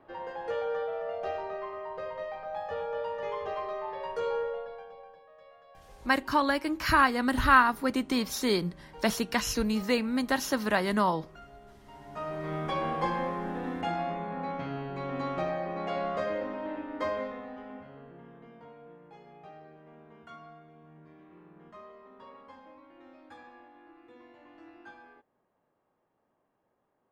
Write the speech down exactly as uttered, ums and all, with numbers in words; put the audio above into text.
Mae'r coleg yn cau am yr haf wedi dydd Llun, felly gallwn ni ddim mynd ar llyfrau yn ôl.